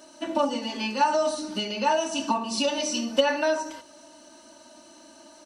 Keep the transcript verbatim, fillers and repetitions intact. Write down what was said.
de delegados, delegadas y comisiones internas